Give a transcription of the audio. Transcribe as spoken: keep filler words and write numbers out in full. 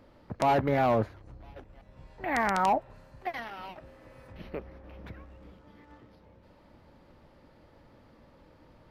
Five meows. Meow. Meow.